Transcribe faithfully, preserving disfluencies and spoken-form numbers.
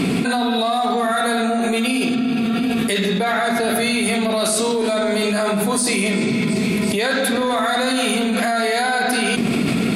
الله على المؤمنين إذ بعث فيهم رسولا من أنفسهم يتلو عليهم آياته